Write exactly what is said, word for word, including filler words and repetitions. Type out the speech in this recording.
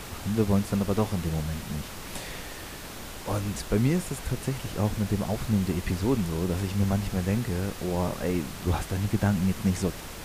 Haben wir bei uns dann aber doch in dem Moment nicht. Und bei mir ist es tatsächlich auch mit dem Aufnehmen der Episoden so, dass ich mir manchmal denke, oh ey, du hast deine Gedanken jetzt nicht so